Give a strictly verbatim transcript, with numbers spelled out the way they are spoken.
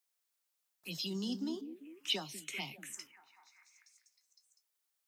If you need me, just text.